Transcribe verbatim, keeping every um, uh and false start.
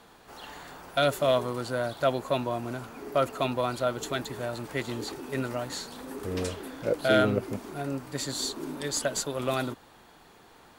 Her father was a double combine winner, both combines over twenty thousand pigeons in the race. Yeah, absolutely um, wonderful. And this is it's that sort of line.